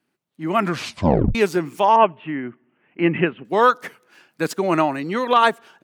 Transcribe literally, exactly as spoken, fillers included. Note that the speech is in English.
You understand? He has involved you in His work that's going on in your life